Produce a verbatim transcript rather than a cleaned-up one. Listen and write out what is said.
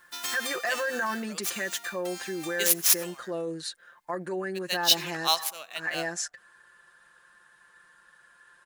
Have you ever known me to catch cold through wearing thin clothes or going without a hat? I ask.